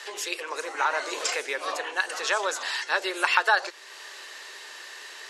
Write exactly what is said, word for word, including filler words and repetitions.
في المغرب العربي الكبير. نتمنى أن نتجاوز هذه اللحظات.